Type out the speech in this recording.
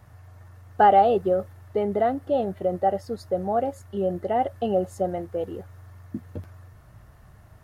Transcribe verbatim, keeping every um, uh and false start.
Para ello, tendrán que enfrentar sus temores y entrar en el cementerio.